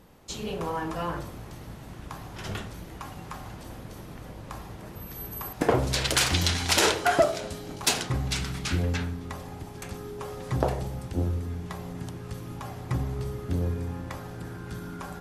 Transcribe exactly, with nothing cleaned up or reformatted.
cheating while I'm gone.